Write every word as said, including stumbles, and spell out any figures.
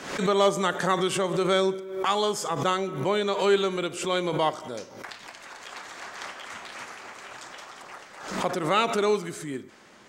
Überlassen a Kaddish auf der Welt, alles a Dank, Boine Oilem, Reb Shloime Bachner. Hat er weiter ausgeführt.